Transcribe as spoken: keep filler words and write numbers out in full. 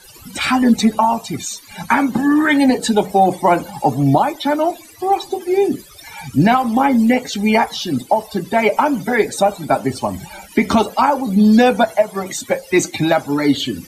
talented artists and bringing it to the forefront of my channel for us to view. Now, my next reactions of today, I'm very excited about this one because I would never ever expect this collaboration